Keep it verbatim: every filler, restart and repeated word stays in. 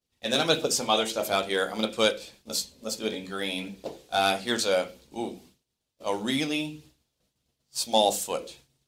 And then I'm going to put some other stuff out here. I'm going to put, let's let's do it in green. Uh, here's a, ooh, a really small foot.